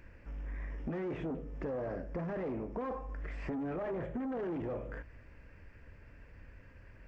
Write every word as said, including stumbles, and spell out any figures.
Meisut tähän reilu kaksi, me väljäs pimeisok.